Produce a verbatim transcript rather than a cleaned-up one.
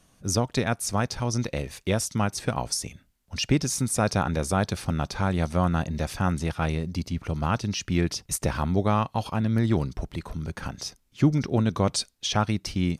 sorgte er zweitausendelf erstmals für Aufsehen. Und spätestens seit er an der Seite von Natalia Wörner in der Fernsehreihe Die Diplomatin spielt, ist der Hamburger auch einem Millionenpublikum bekannt. Jugend ohne Gott, Charité,